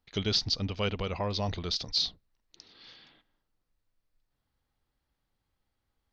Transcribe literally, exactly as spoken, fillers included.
vertical distance and divided by the horizontal distance.